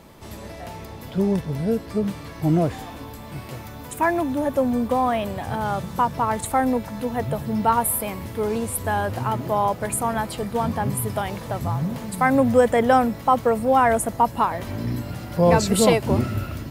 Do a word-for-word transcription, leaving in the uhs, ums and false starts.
Duhet vetëm punosh. Çfarë nuk duhet të mungojnë uh, pa parë, çfarë nuk duhet të humbasin turistët apo personat që duan ta vizitojnë këtë vend? Çfarë nuk duhet të lënë pa provuar ose pa parë? Po, nga Bysheku?